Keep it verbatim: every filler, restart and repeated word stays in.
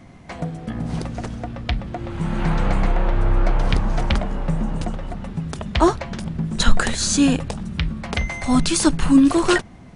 어? 저 글씨 어디서 본 것 같...